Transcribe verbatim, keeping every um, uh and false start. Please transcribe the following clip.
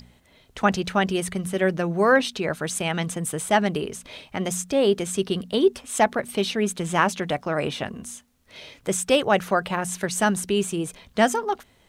twenty twenty is considered the worst year for salmon since the seventies, and the state is seeking eight separate fisheries disaster declarations. The statewide forecast for some species doesn't look